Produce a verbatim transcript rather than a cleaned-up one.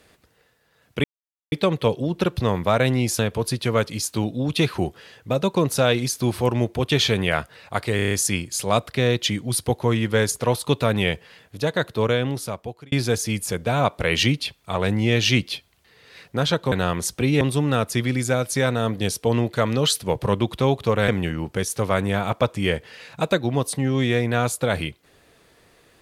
Pri tomto útrpnom varení sme pociťovať istú útechu, ba dokonca aj istú formu potešenia, aké je si sladké či uspokojivé stroskotanie, vďaka ktorému sa po kríze síce dá prežiť, ale nie žiť. Naša nám spríjemná civilizácia nám dnes ponúka množstvo produktov, ktoré jemňujú pestovania apatie a tak umocňujú jej nástrahy.